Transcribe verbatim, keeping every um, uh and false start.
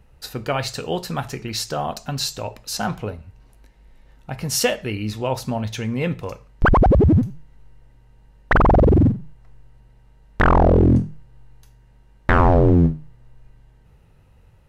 for Geist to automatically start and stop sampling. I can set these whilst monitoring the input.